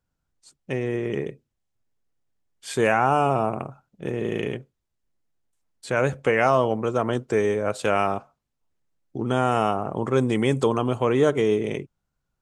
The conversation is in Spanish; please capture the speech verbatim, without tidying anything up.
eh, se ha, eh, se ha despegado completamente hacia una, un rendimiento, una mejoría